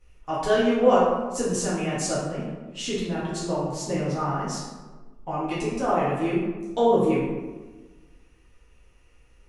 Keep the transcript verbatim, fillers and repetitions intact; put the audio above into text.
I'll tell you what, said the Semiad suddenly, shooting out its long snail's eyes. I'm getting tired of you, all of you.